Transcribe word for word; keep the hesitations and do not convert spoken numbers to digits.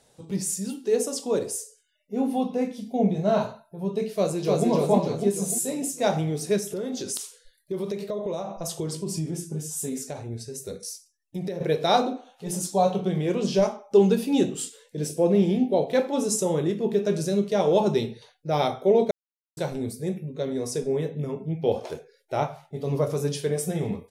Eu preciso ter essas cores. Eu vou ter que combinar, eu vou ter que fazer de fazer alguma de forma forma que esses seis carrinhos restantes, eu vou ter que calcular as cores possíveis para esses seis carrinhos restantes. Interpretado, esses quatro primeiros já estão definidos. Eles podem ir em qualquer posição ali, porque está dizendo que a ordem da colocação dos carrinhos dentro do caminhão cegonha não importa, tá? Então não vai fazer diferença nenhuma.